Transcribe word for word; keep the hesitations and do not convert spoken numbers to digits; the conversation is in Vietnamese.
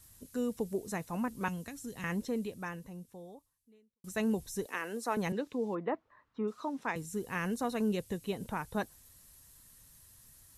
cư phục vụ giải phóng mặt bằng các dự án trên địa bàn thành phố nên thuộc danh mục dự án do nhà nước thu hồi đất chứ không phải dự án do doanh nghiệp thực hiện thỏa thuận.